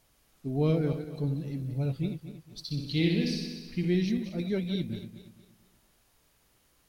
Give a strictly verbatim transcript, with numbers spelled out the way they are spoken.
E oa ur kont emwalc'hi, ur strinkerez, privezioù hag ur gibell.